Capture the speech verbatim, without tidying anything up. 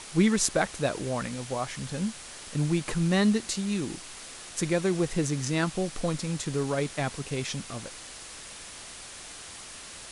We respect that warning of Washington, and we commend it to you, together with his example pointing to the right application of it.